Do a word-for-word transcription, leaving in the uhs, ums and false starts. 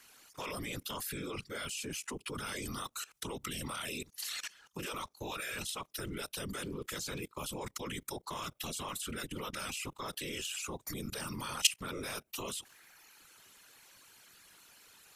valamint a fül belső struktúráinak problémái. Ugyanakkor szakterületen belül kezelik az orrpolipokat, az arcüreggyulladásokat és sok minden más mellett az